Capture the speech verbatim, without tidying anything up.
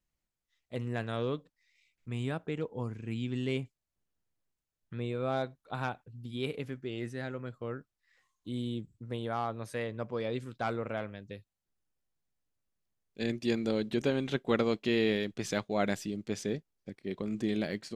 En la Nadoc me iba pero horrible. Me iba a diez F P S a lo mejor y me iba, no sé, no podía disfrutarlo realmente. Entiendo, yo también recuerdo que empecé a jugar así en P C, o sea, que cuando tenía la Xbox